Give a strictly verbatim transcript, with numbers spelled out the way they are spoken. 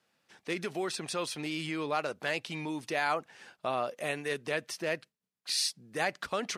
They divorced themselves from the E U. A lot of the banking moved out, uh, and that that that country